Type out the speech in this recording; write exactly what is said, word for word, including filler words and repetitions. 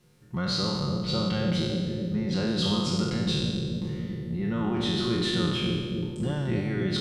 myself up. Sometimes it means I just want some attention. You know which is which, don't you? Now you hear his